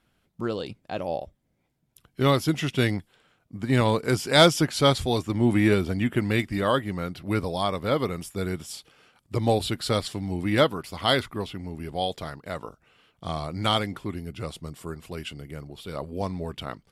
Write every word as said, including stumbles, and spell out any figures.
really, at all. You know, it's interesting, you know, as, as successful as the movie is, and you can make the argument with a lot of evidence that it's the most successful movie ever. It's the highest grossing movie of all time ever, uh, not including adjustment for inflation. Again, we'll say that one more time.